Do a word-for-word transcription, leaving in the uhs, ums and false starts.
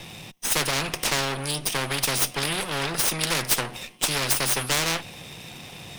Sed ankaŭ ni troviĝas pli ol simileco, ĝi estas vera